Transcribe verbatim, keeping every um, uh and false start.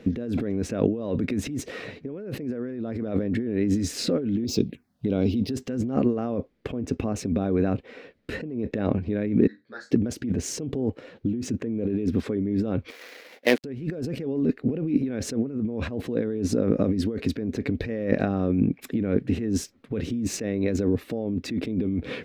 does bring this out well, because he's, you know, one of the things I really like about Van Drunen is he's so lucid. You know, he just does not allow a point to pass him by without pinning it down. You know, it must, it must be the simple, lucid thing that it is before he moves on. And so he goes, okay, well, look, what do we, you know, so one of the more helpful areas of, of his work has been to compare, um, you know, his, what he's saying as a reform two kingdom